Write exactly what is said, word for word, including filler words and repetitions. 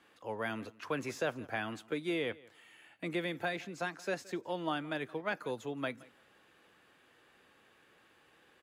or around twenty-seven pounds per year. And giving patients access to online medical records will make